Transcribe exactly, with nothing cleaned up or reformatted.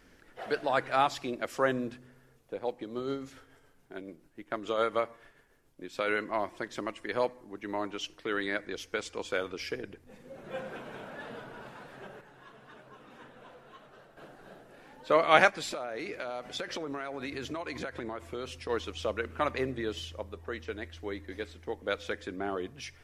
A bit like asking a friend to help you move, and he comes over, and you say to him, "Oh, thanks so much for your help. Would you mind just clearing out the asbestos out of the shed?" So I have to say, uh, sexual immorality is not exactly my first choice of subject. I'm kind of envious of the preacher next week who gets to talk about sex in marriage.